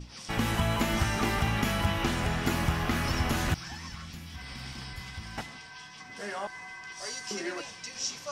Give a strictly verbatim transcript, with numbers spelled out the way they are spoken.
Hey, are you kidding me?